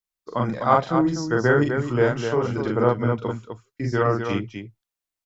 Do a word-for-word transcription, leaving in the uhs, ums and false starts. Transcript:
on the arteries were very influential in the development of, of physiology.